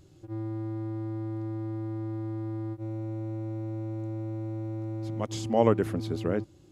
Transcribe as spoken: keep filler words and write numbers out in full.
It's much smaller differences, right?